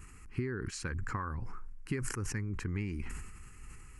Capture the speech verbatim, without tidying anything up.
"Here," said Carl, "give the thing to me."